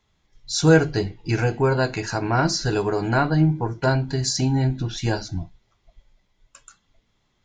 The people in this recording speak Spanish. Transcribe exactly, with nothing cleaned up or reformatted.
Suerte y recuerda que jamás se logró nada importante sin entusiasmo.